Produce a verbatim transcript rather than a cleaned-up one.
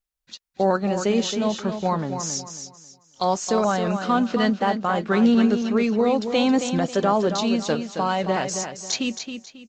Organizational performance. Also, I am confident that by bringing in the three world-famous methodologies of five S T